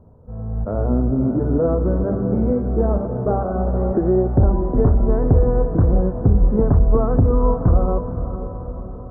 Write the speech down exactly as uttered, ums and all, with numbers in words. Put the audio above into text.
need your love and I need your body. Say, I'm just